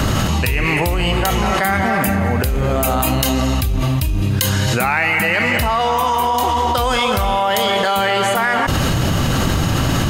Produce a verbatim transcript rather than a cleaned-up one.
tìm vui ngắm các nẻo đường. Dài đêm thâu tôi ngồi đợi sáng.